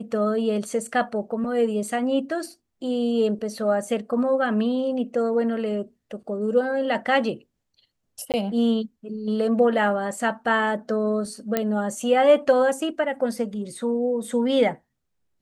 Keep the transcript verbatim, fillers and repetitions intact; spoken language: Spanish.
y todo, y él se escapó como de diez añitos y empezó a hacer como gamín y todo, bueno, le tocó duro en la calle Sí, y le embolaba zapatos, bueno, hacía de todo así para conseguir su, su vida.